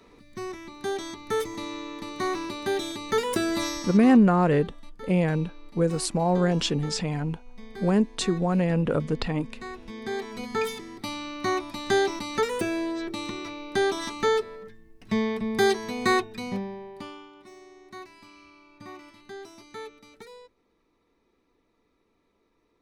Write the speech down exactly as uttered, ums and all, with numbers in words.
The man nodded and, with a small wrench in his hand, went to one end of the tank.